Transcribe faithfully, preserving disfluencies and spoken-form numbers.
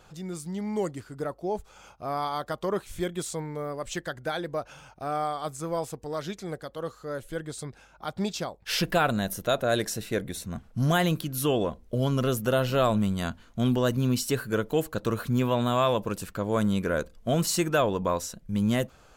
Один из немногих игроков, о которых Фергюсон вообще когда-либо отзывался положительно, которых Фергюсон отмечал. Шикарная цитата Алекса Фергюсона. «Маленький Дзола, он раздражал меня. Он был одним из тех игроков, которых не волновало, против кого они играют. Он всегда улыбался. Меня